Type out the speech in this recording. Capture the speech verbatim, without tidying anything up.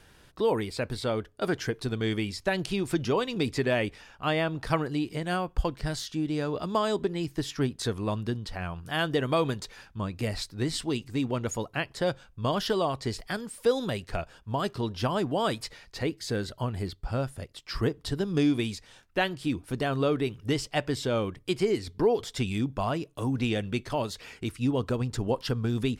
Glorious episode of A Trip to the Movies. Thank you for joining me today. I am currently in our podcast studio a mile beneath the streets of London town. And in a moment, my guest this week, the wonderful actor, martial artist and filmmaker Michael Jai White, takes us on his perfect trip to the movies. Thank you for downloading this episode. It is brought to you by Odeon, because if you are going to watch a movie,